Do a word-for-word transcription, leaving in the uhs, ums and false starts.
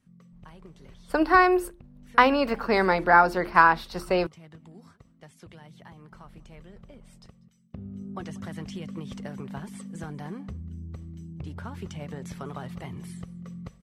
Sometimes I need to clear my browser cache to save. Buch, das zugleich ein Coffee Table ist. Und es präsentiert nicht irgendwas, sondern die Coffee Tables von Rolf Benz.